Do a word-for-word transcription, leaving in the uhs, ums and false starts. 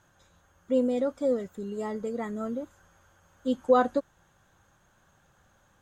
Primero quedó el filial de Granollers y cuarto